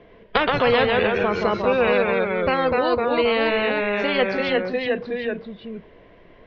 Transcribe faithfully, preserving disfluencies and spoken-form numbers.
incroyable. Enfin, c'est un peu euh, pas un gros, mais euh, tu sais, il y a tout, il y a tout, il y a tout, il y a toute une